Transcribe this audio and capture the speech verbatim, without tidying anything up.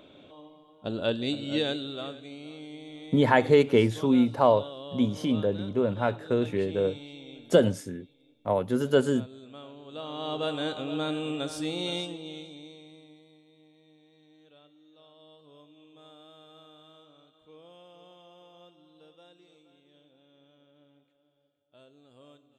你还可以给出一套理性的理论和科学的证实哦，就是这是